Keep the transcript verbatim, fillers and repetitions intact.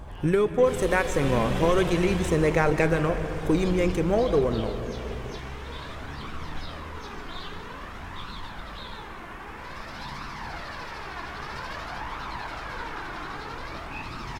Léopold Sédar Senghor horoji leydi Sénégal gadano ko yimyanke mawɗo wonno